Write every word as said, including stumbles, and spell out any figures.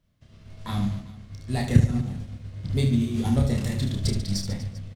Um, like example, maybe you are not entitled to take this pen.